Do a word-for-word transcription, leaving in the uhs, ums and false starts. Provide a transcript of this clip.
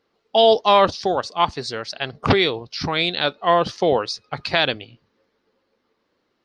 All Earth Force officers and crew train at Earth Force Academy.